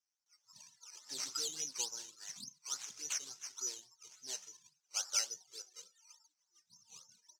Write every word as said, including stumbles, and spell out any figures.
Vegetarian bovine man, constitution of chicken is nothing but toilet paper.